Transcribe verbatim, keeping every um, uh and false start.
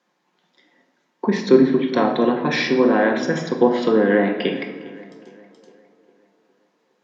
Questo risultato la fa scivolare al sesto posto del ranking.